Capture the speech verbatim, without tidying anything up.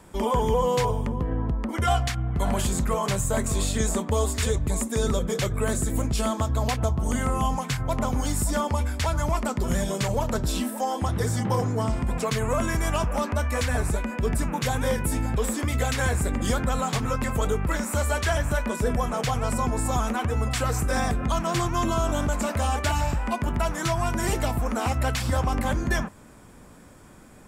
Oh, what up? How much she's grown and sexy, she's a boss chick and still a bit aggressive. And chama can want a puirama, what a wisiama, one and what a to hell, no what a chief former, is he bomba. Picture me rolling it up, what a canessa, Otipu Ganetti, Osimi Ganesa. Yotala, I'm looking for the princess, I dance, cause they wanna wanna some son, I didn't trust that. Oh no, no, no, no, no, Metagada. I put on the low one, nigga for Nakatia Macandem.